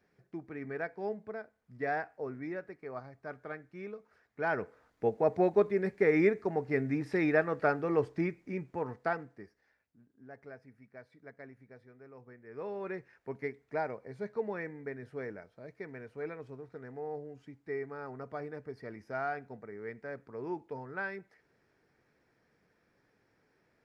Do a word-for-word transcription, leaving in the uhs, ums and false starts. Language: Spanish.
tu primera compra, ya olvídate que vas a estar tranquilo. Claro, poco a poco tienes que ir, como quien dice, ir anotando los tips importantes. La clasificación, la calificación de los vendedores, porque claro, eso es como en Venezuela. Sabes que en Venezuela nosotros tenemos un sistema, una página especializada en compra y venta de productos online.